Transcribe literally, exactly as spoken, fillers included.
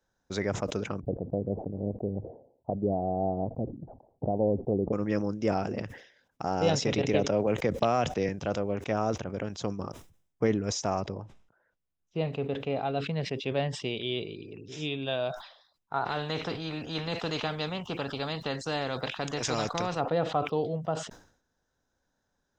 cose che ha fatto Trump, che poi non è che abbia travolto l'economia mondiale, E uh, si è anche ritirato perché, da qualche parte, è entrato da qualche altra, però insomma quello è stato. sì, anche perché alla fine se ci pensi il, il- a- al netto, il- il netto dei cambiamenti praticamente è zero perché ha detto una Esatto, cosa, poi ha fatto un passo